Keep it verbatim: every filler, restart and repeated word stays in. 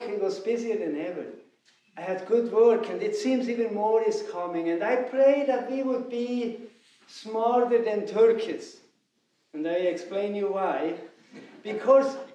It was busier than ever. I had good work, and it seems even more is coming. And I pray that we would be smarter than Turkish. And I explain you why. Because